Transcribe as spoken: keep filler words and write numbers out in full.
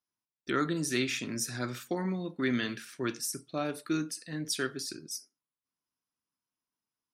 The organizations have a formal agreement for the supply of goods and services.